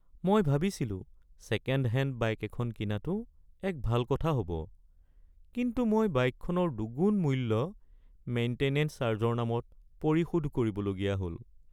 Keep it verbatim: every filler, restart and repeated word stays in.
মই ভাবিছিলো second hand bike এখন কিনাটো এক ভাল কথা হ'ব, কিন্তু মই বাইকখনৰ দুগুণ মূল্য মেইণ্টেনেঞ্চ চাৰ্জৰ নামত পৰিশোধ কৰিবলগীয়া হ'ল।